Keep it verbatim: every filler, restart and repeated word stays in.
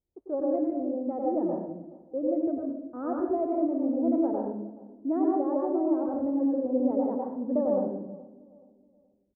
സ്വർണ്ണത്തിൽ ചതിയാണ്. എന്നിട്ടും ആധികാരികമെന്ന് എങ്ങനെ പറയും? ഞാൻ വ്യാജമായ ആഭരണങ്ങൾക്ക് വേണ്ടിയല്ല ഇവിടെ വന്നത്.